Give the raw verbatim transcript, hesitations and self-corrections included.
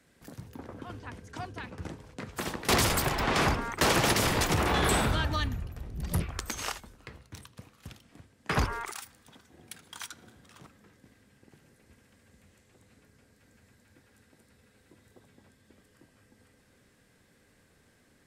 Contact, contact. Got one.